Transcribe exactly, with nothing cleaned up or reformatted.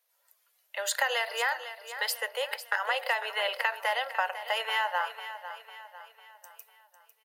Euskal Herrian, bestetik, Hamaika Bide elkartearen partaidea da.